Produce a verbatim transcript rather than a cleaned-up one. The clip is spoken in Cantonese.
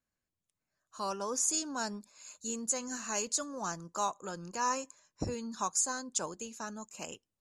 何老師問現正喺中環覺倫街勸學生早啲返屋企